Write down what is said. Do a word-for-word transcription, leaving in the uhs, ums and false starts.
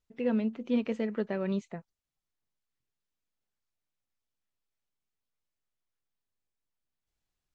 Prácticamente tiene que ser el protagonista.